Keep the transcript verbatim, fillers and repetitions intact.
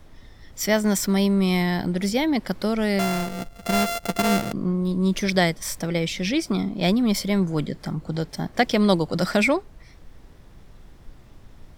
связано с моими друзьями, которые, которым не, не чужда эта составляющая жизни, и они меня все время водят там куда-то. Так я много куда хожу.